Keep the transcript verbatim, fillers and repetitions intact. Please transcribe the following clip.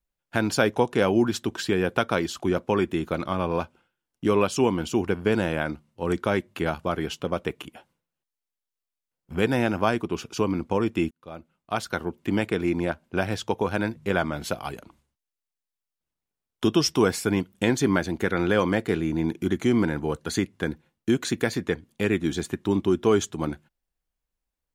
Hän sai kokea uudistuksia ja takaiskuja politiikan alalla, jolla Suomen suhde Venäjään oli kaikkea varjostava tekijä. Venäjän vaikutus Suomen politiikkaan askarrutti Mäkeliniä lähes koko hänen elämänsä ajan. Tutustuessani ensimmäisen kerran Leo Mäkelinin yli kymmenen vuotta sitten yksi käsite erityisesti tuntui toistuman